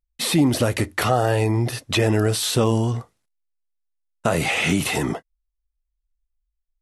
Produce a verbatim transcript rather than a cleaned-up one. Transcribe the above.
Seems like a kind, generous soul. I hate him.